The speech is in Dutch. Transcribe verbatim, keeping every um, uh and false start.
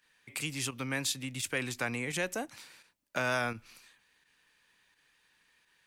kritisch op de mensen die die spelers daar neerzetten. Uh,